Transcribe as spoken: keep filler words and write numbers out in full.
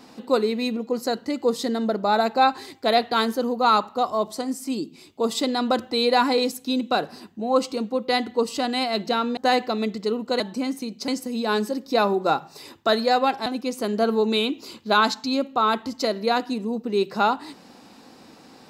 बिल्कुल, ये भी बिल्कुल सत्य है। क्वेश्चन नंबर बारह का करेक्ट आंसर होगा आपका ऑप्शन सी। क्वेश्चन नंबर तेरह है स्क्रीन पर, मोस्ट इंपोर्टेंट क्वेश्चन है, एग्जाम में आता है, कमेंट जरूर करें। अध्ययन शिक्षा सही आंसर क्या होगा? पर्यावरण के संदर्भ में राष्ट्रीय पाठ्यचर्या की रूपरेखा